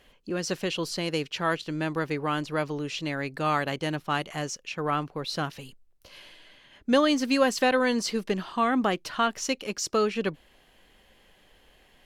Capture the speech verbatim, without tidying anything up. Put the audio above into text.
U S officials say they've charged a member of Iran's Revolutionary Guard, identified as Shahram Safi. Millions of U S veterans who've been harmed by toxic exposure to